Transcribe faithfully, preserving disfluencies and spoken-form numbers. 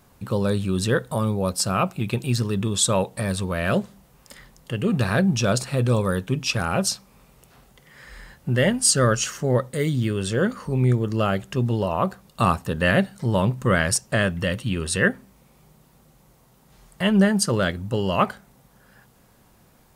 particular user on WhatsApp, you can easily do so as well. To do that, just head over to chats, then search for a user whom you would like to block. After that, long press add that user and then select block.